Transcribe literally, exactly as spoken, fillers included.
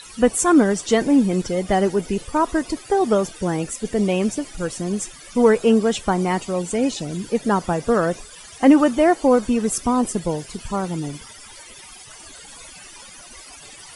But Somers gently hinted that it would be proper to fill those blanks with the names of persons who were English by naturalization, if not by birth, and who would therefore be responsible to Parliament.